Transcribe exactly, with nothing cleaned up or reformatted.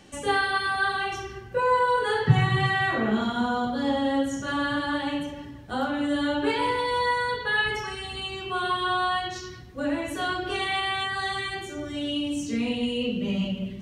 Start from the barrel, let's fight over the ramparts we watch. We're so gallantly streaming.